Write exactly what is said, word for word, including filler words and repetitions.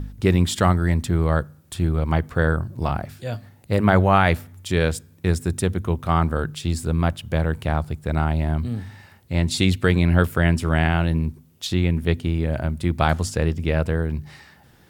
getting stronger into our to uh, my prayer life. Yeah. And my wife just is the typical convert. She's the much better Catholic than I am. Mm. And she's bringing her friends around, and she and Vicki uh, do Bible study together. And